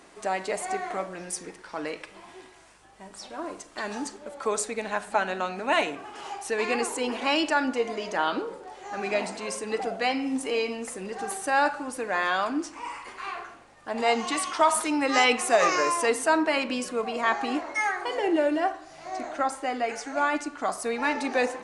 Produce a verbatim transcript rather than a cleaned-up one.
digestive problems with colic. That's right. And, of course, we're going to have fun along the way. So we're going to sing Hey Dum Diddly Dum, and we're going to do some little bends in, some little circles around, and then just crossing the legs over. So some babies will be happy, hello Lola, to cross their legs right across. So we won't do both